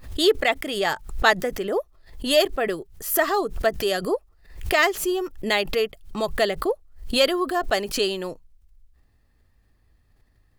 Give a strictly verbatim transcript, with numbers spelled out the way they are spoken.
ఈ ప్రక్రియ పద్ధతిలో ఏర్పడు సహ ఉత్పత్తియగు కాల్సియం నైట్రేట్ మొక్కలకు ఎరువుగా పనిచేయును.